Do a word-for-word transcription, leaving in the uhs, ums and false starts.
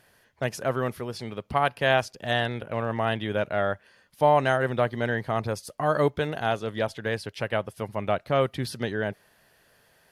Thanks to everyone for listening to the podcast, and I want to remind you that our fall narrative and documentary contests are open as of yesterday, so check out the film fund dot co to submit your entry.